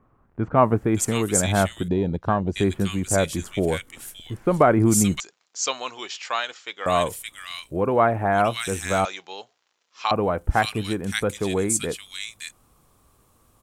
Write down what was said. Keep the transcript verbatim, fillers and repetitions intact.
This conversation we're going to have today and the conversations we've had before is somebody who needs it. Someone who is trying to figure out, what do I have that's valuable? How do I package it in such a way that